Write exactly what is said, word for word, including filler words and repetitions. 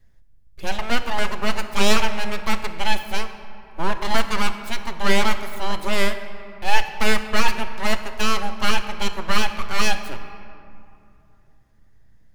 फिल्मक लगभग चार मिनटक दृश्य होटलक रक्षक द्वारक सोझे एकटा पैघ ट्रक के रूपक देखबाक अछि।